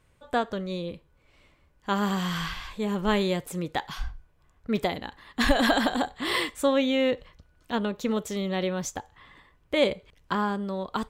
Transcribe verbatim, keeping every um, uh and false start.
った後にあーやばいやつ見たみたいなそういうあの気持ちになりました。であのあっ